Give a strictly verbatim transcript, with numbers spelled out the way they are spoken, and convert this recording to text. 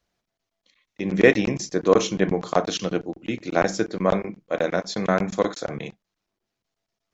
Den Wehrdienst der Deutschen Demokratischen Republik leistete man bei der Nationalen Volksarmee.